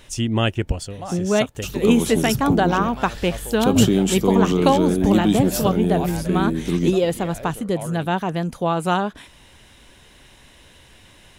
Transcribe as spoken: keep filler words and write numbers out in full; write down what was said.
Tu manquez pas ça, ouais. c'est ouais. certain. Et c'est cinquante dollars par personne. Et pour la cause, pour la belle soirée d'amusement. Et euh, ça va se passer de dix-neuf heures à vingt-trois heures.